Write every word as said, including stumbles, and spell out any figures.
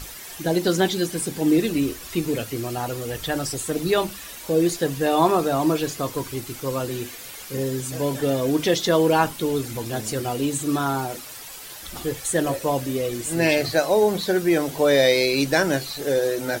Da li to znači da ste se pomirili, figurativno naravno rečeno, sa Srbijom, koju ste veoma, veoma žestoko kritikovali zbog učešća u ratu, zbog nacionalizma, ksenofobije i sl. Ne, sa ovom Srbijom koja je i danas na